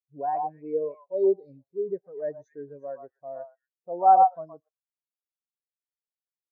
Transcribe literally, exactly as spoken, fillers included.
wagon wheel. It played in three different registers of our guitar. It's a lot of fun to